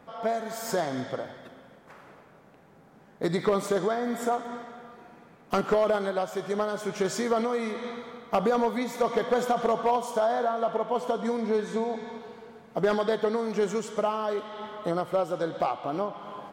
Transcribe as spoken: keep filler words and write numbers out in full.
per sempre. E di conseguenza, ancora nella settimana successiva, noi abbiamo visto che questa proposta era la proposta di un Gesù, abbiamo detto non un Gesù spray, è una frase del Papa, no?